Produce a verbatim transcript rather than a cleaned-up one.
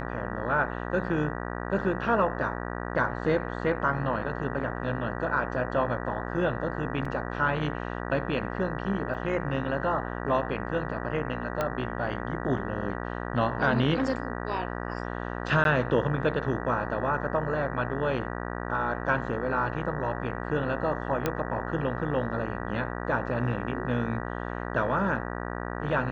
แต่ว่าก็คือก็คือถ้าเรากะกะเซฟเซฟตังค์หน่อยก็คือประหยัดเงินหน่อยก็อาจจะจองแบบต่อเครื่องก็คือบินจากไทยไปเปลี่ยนเครื่องที่ประเทศหนึ่งแล้วก็รอเปลี่ยนเครื่องจากประเทศหนึ่งแล้วก็บินไปญี่ปุ่นเลยเนาะอันนี้มันจะถูกกว่าใช่ตั๋วเครื่องบินก็จะถูกกว่าแต่ว่าก็ต้องแลกมาด้วยการเสียเวลาที่ต้องรอเปลี่ยนเครื่องแล้วก็คอยยกกระเป๋าขึ้นลงขึ้นลงอะไรอย่างเงี้ยก็อาจจะเหนื่อยนิดนึงแต่ว่าอีกอย่าง